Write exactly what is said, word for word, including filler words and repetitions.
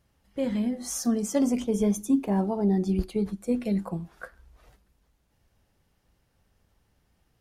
Pérèves sont les seuls ecclésiastiques à avoir une individualité quelconque.